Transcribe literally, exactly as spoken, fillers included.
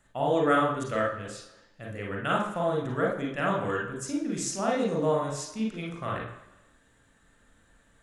All around was darkness, and they were not falling directly downward, but seemed to be sliding along a steep incline.